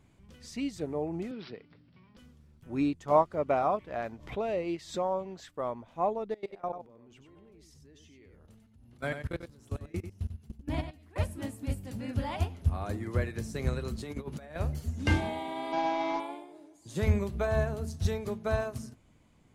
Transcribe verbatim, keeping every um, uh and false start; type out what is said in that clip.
seasonal music. We talk about and play songs from holiday albums released this year. Merry Christmas, ladies. Merry Christmas, Mister Bublé. Are you ready to sing a little Jingle Bells? Yes. Jingle bells, jingle bells.